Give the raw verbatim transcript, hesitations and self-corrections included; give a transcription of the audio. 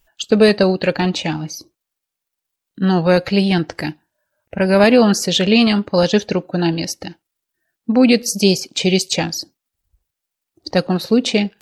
чтобы это утро кончалось. Новая клиентка, проговорил он с сожалением, положив трубку на место. Будет здесь через час. В таком случае